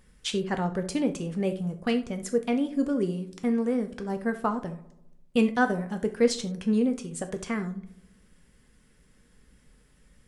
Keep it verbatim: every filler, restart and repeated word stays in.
She had opportunity of making acquaintance with any who believed and lived like her father, in other of the Christian communities of the town.